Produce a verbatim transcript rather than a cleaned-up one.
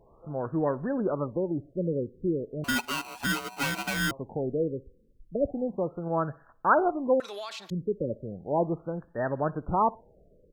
who are really of a very similar tier in for Corey Davis. That's an interesting one. I haven't gone to the Washington football team. Well, I just think they have a bunch of top